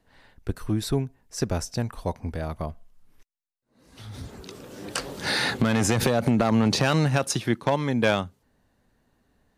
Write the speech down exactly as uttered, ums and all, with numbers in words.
Begrüßung Sebastian Krockenberger. Meine sehr verehrten Damen und Herren, herzlich willkommen in der